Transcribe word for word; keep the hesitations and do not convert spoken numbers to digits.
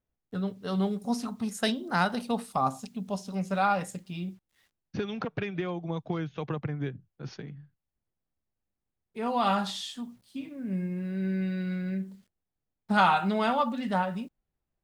Eu não, eu não consigo pensar em nada que eu faça que eu possa considerar, ah, isso aqui. Você nunca aprendeu alguma coisa só pra aprender, assim? Eu acho que. hum, Tá, não é uma habilidade.